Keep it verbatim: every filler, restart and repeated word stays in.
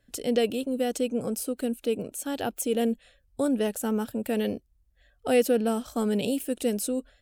in der gegenwärtigen und zukünftigen Zeit abzielen, unwirksam machen können. Ayatollah Khamenei fügte hinzu,